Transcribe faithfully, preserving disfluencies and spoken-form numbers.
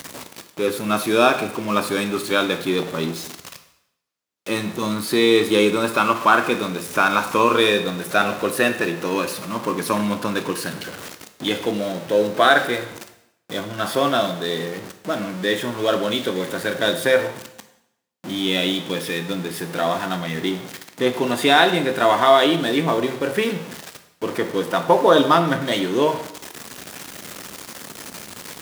que es una ciudad que es como la ciudad industrial de aquí del país. Entonces, y ahí es donde están los parques, donde están las torres, donde están los call centers y todo eso, ¿no? Porque son un montón de call centers. Y es como todo un parque, es una zona donde, bueno, de hecho es un lugar bonito porque está cerca del cerro. Y ahí pues es donde se trabaja la mayoría. Entonces conocí a alguien que trabajaba ahí, me dijo abrí un perfil, porque pues tampoco el man me, me ayudó.